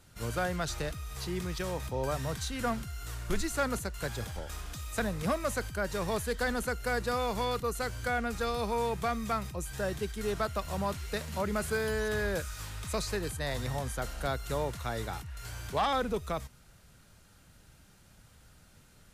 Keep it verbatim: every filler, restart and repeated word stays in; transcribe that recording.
ございまして、チーム情報はもちろん藤沢のサッカー情報、さらに日本のサッカー情報、世界のサッカー情報とサッカーの情報をバンバンお伝えできればと思っております。そしてですね、日本サッカー協会がワールドカップ